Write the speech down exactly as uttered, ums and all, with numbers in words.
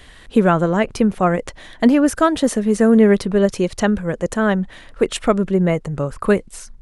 He rather liked him for it, and he was conscious of his own irritability of temper at the time, which probably made them both quits.